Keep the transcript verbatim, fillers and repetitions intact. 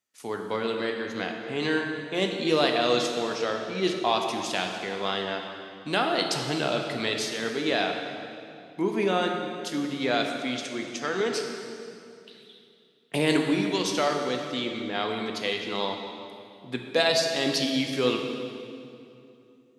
For the Boilermakers, Matt Painter, and Eli Ellis, four-star, he is off to South Carolina. Not a ton of commits there, but yeah. Moving on to the uh, Feast Week tournament. And we will start with the Maui Invitational, the best M T E field